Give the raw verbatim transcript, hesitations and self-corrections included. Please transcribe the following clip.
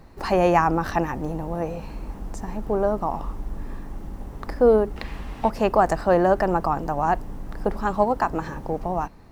พยายามมาขนาดนี้นะเว้ยจะให้ปูเลิกหรอคือโอเคกว่าจะเคยเลิกกันมาก่อนแต่ว่าคือทุกครั้งเขาก็กลับมาหากูป่ะวะ